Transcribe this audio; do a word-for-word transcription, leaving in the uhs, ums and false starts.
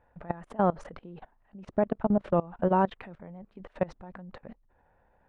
"By ourselves," said he, and he spread upon the floor a large cover and emptied the first bag into it.